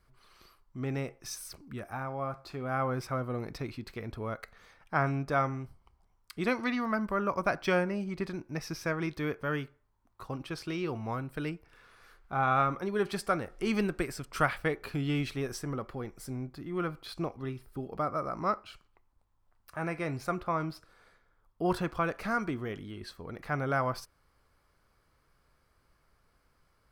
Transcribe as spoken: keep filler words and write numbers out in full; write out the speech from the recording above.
minutes, your hour, two hours, however long it takes you to get into work. And um, you don't really remember a lot of that journey. You didn't necessarily do it very consciously or mindfully. Um, and you would have just done it. Even the bits of traffic are usually at similar points, and you would have just not really thought about that that much. And again, sometimes autopilot can be really useful, and it can allow us